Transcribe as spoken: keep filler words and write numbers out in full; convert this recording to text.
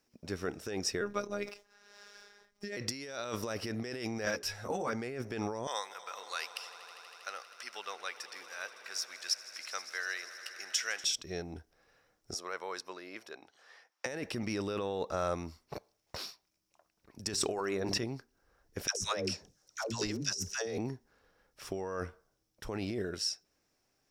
different things here, but like the idea of like admitting that, oh, I may have been wrong about like, I don't, people don't like to do that because we just become very entrenched in, this is what I've always believed. And, and it can be a little um, disorienting if it's like, I believe this thing for twenty years